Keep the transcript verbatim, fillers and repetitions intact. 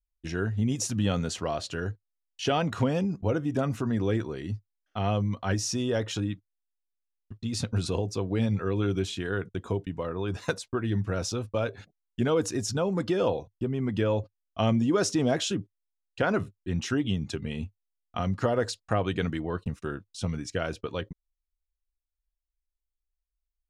He needs to be on this roster. Sean Quinn, what have you done for me lately? Um, I see actually decent results, a win earlier this year at the Kopi Bartley. That's pretty impressive, but you know, it's it's no McGill. Give me McGill. Um, the U S team actually kind of intriguing to me. Um, Craddock's probably going to be working for some of these guys, but like